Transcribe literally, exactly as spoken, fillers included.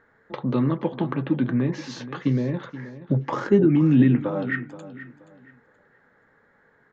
d'un important plateau de gneiss primaire où prédomine l'élevage.